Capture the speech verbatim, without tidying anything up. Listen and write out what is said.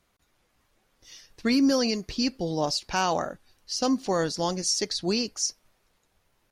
Three million people lost power, some for as long as six weeks.